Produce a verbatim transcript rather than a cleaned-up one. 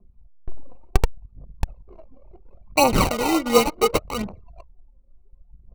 Пошли ехать.